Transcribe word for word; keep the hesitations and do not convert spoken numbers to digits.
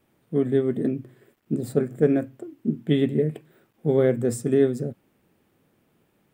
who lived in the Sultanate period, who were the slaves